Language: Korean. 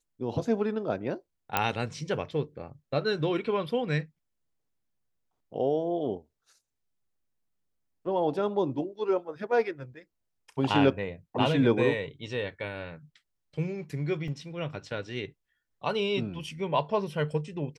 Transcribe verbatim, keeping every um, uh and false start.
이거 허세 부리는 거 아니야? 아, 난 진짜 맞춰줬다. 나는 너 이렇게 보면 서운해. 오, 그럼 어제 한번 농구를 한번 해봐야겠는데? 본 아, 실력, 네. 본 나는 실력으로? 근데 이제 약간 동등급인 친구랑 같이 하지. 아니, 너 음. 지금 아파서 잘 걷지도